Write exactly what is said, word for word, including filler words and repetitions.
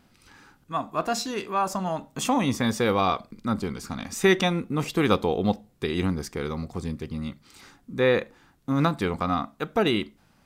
まあ、私はその松陰先生は何て言うんですかね、聖賢の一人だと思っているんですけれども、個人的に。で、何て言うのかな、やっぱり